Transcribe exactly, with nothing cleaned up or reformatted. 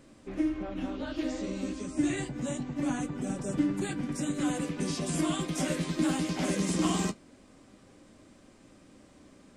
Let me see if you're feeling right. Got the kryptonite, it's your song tonight, and it's on.